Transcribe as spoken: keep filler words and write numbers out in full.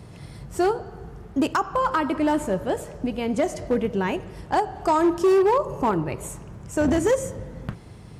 So the upper articular surface, we can just put it like a concavo convex. So this is